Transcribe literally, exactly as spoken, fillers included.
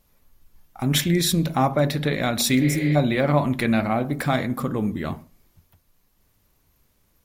Anschließend arbeitete er als Seelsorger, Lehrer und Generalvikar in Columbia.